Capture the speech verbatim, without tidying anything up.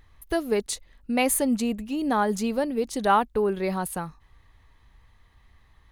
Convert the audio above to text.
ਵਾਸਤਵ ਵਿਚ ਮੈਂ ਸੰਜੀਦਗੀ ਨਾਲ ਜੀਵਨ ਵਿਚ ਰਾਹ ਟੋਲ ਰਿਹਾ ਸਾਂ.